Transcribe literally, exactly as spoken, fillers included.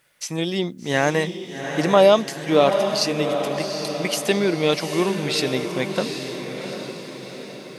Sinirliyim yani elim ayağım titriyor artık iş yerine gittiğimde. Gitmek istemiyorum ya çok yoruldum iş yerine gitmekten.